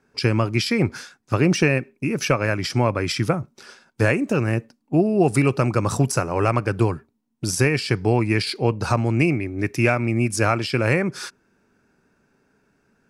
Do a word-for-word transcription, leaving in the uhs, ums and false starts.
שהם מרגישים, דברים שאי אפשר היה לשמוע בישיבה. והאינטרנט, הוא הוביל אותם גם החוצה לעולם הגדול. זה שבו יש עוד המונים עם נטייה מינית זהה לשלהם,